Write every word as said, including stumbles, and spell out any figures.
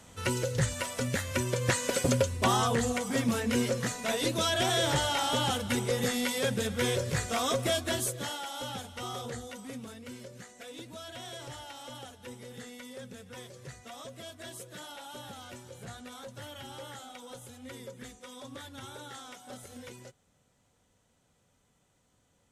पाऊ भी मनी कई गोरे हार दिगरी बेबे तो के दस्तार पाऊ भी मनी कई गोरे हार दिगरी बेबे तो के दस्तार जाना तरा वसनी भी तो मना कसनी